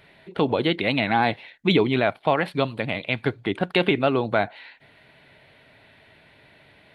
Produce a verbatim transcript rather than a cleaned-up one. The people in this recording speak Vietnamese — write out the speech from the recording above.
thu bởi giới trẻ ngày nay. Ví dụ như là Forrest Gump chẳng hạn, em cực kỳ thích cái phim đó luôn, và